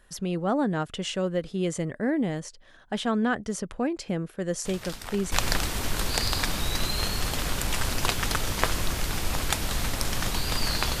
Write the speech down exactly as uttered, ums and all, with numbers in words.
me well enough to show that he is in earnest, I shall not disappoint him for the sake of pleasing him.